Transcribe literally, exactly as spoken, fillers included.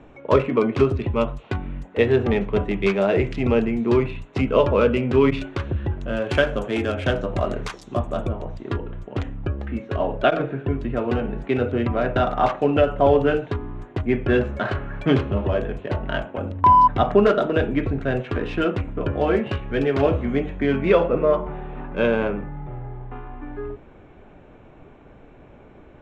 euch über mich lustig macht. Es ist mir im Prinzip egal. Ich ziehe mein Ding durch, zieht auch euer Ding durch. Äh, scheißt auf Hater, scheißt auf alles. Macht einfach, was ihr wollt, Freunde. Peace out. Danke für fünfzig Abonnenten. Es geht natürlich weiter. Ab hunderttausend gibt es... noch weit entfernt. Nein, Freunde. Ab hundert Abonnenten gibt es einen kleinen Special für euch. Wenn ihr wollt, Gewinnspiel, wie auch immer. Ähm...